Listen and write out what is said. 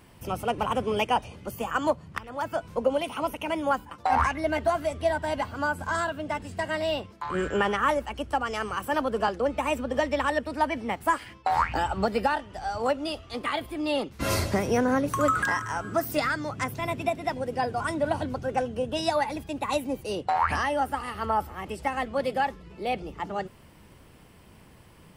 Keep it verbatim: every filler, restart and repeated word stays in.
نوصلك بالعدد من اللايكات. بص يا عمو انا موافق وجمهوريه حماسه كمان موافقه. طب قبل ما توافق كده طيب يا حماسه اعرف انت هتشتغل ايه؟ ما انا عارف اكيد طبعا يا عم، اصل انا بودي جارد وانت عايز بودي جارد العيال اللي بتطلب ابنك صح؟ آه بودي جارد آه وابني انت عرفت منين؟ يا نهار اسود. آه بص يا عمو اصل انا كده كده بودي جارد وعندي الروح البودي وعرفت انت عايزني في ايه؟ ايوه صح يا حماسه هتشتغل بودي جارد لابني. هتودي